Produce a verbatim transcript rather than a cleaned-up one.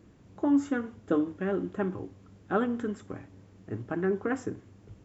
Kwan Siang Tng Temple, Ellington Square and Pandan Crescent